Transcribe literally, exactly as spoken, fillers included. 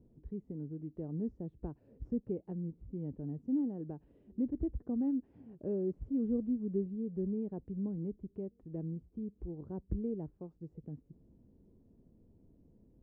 et nos auditeurs ne sachent pas ce qu'est Amnesty International, Alba. Mais peut-être quand même, euh, si aujourd'hui vous deviez donner rapidement une étiquette d'Amnesty pour rappeler la force de cette institution.